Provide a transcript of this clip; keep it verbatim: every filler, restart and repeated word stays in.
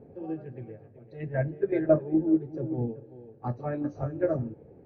ചോദിച്ചിട്ടില്ല. പക്ഷേ രണ്ടുപേരുടെ റൂഹ് പിടിച്ചപ്പോ അസ്രായേലിന് സങ്കടം.